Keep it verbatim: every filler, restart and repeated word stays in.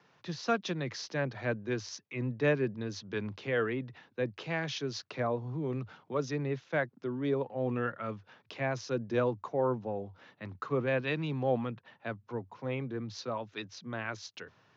To such an extent had this indebtedness been carried that Cassius Calhoun was in effect the real owner of Casa del Corvo and could at any moment have proclaimed himself its master.